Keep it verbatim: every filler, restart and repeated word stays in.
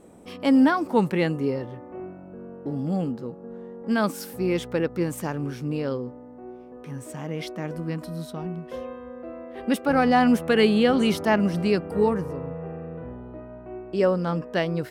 É não compreender. O mundo não se fez para pensarmos nele. Pensar é estar doente dos olhos. Mas para olharmos para ele e estarmos de acordo. Eu não tenho